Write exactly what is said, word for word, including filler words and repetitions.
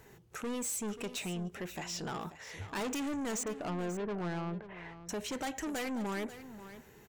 please seek a trained professional. I do hypnosis all over the world, so if you'd like to learn more